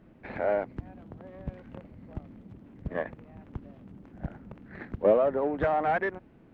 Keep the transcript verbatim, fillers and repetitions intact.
Uh, yeah. Uh, well, old John, I didn't